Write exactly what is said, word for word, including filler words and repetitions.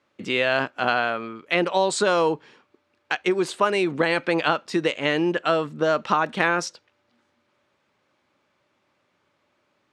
idea. Um, and also, it was funny ramping up to the end of the podcast.